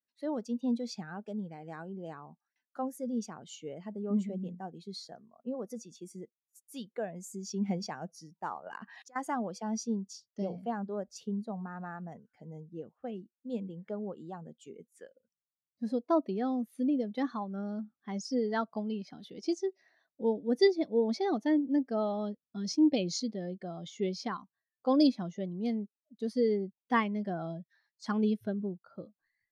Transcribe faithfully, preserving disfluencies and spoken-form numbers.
所以我今天就想要跟你来聊一聊公私立小学它的优缺点到底是什么、嗯、因为我自己其实自己个人私心很想要知道啦，加上我相信有非常多的听众妈妈们可能也会面临跟我一样的抉择，就说到底要私立的比较好呢还是要公立小学。其实我我之前我现在有在那个呃新北市的一个学校公立小学里面就是带那个常理分部课，